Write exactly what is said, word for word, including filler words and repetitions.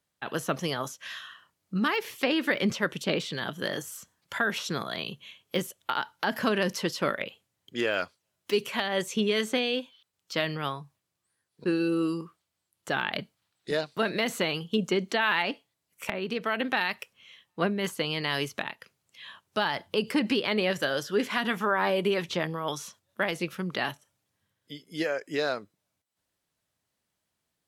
That was something else. My favorite interpretation of this, personally, is uh, Akoto Toturi. Yeah. Because he is a general who died. Yeah. Went missing. He did die. Kaede brought him back. Went missing, and now he's back. But it could be any of those. We've had a variety of generals rising from death. Yeah, yeah.